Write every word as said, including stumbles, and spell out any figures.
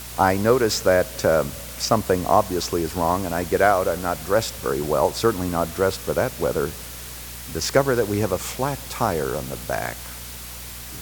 I notice that uh, something obviously is wrong, and I get out. I'm not dressed very well, certainly not dressed for that weather. Discover that we have a flat tire on the back.